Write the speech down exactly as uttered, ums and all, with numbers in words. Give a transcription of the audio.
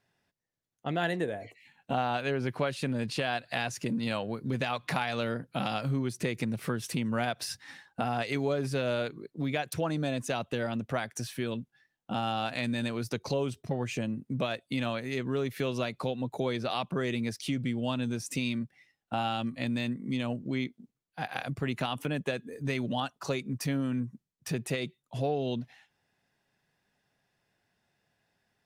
I'm not into that. Uh, there was a question in the chat asking, you know, w- without Kyler, uh, who was taking the first team reps. Uh, it was, uh, we got twenty minutes out there on the practice field, uh, and then it was the closed portion. But, you know, it really feels like Colt McCoy is operating as Q B one of this team. Um, and then, you know, we, I, I'm pretty confident that they want Clayton Tune to take hold